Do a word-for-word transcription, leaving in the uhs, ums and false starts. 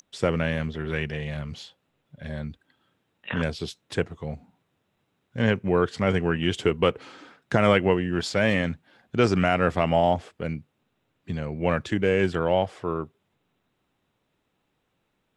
seven a.m.s, there's eight a.m.s, and yeah. I mean, that's just typical, and it works, and I think we're used to it. But kind of like what you were saying, it doesn't matter if I'm off and, you know, one or two days or off for